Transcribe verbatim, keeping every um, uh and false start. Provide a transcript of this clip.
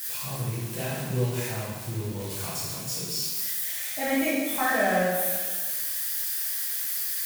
poverty, that will have real-world consequences. And I think part of